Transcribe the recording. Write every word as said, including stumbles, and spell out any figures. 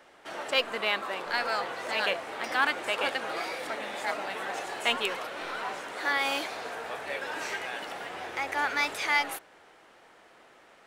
Take the damn thing. I will. Take it. I gotta take it. The fucking crap away first. Thank you. Hi. I got my tags.